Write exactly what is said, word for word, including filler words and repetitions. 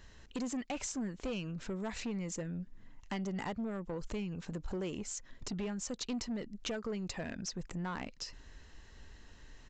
It is an excellent thing for ruffianism, and an admirable thing for the police, to be on such intimate juggling terms with the night.